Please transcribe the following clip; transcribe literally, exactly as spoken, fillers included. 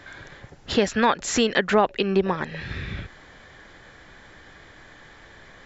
He has not seen a drop in demand.